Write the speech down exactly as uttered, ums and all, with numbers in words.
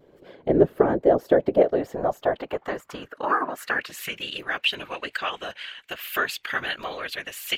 in the front, they'll start to get loose and they'll start to get those teeth, or we'll start to see the eruption of what we call the, the first permanent molars, or the